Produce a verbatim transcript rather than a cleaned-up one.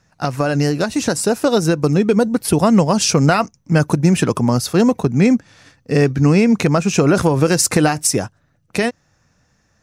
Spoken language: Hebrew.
אבל אני הרגשתי שהספר הזה בנוי באמת בצורה נורא שונה מהקודמים שלו. כלומר, הספרים הקודמים בנויים כמשהו שהולך ועובר אסקלציה, כן?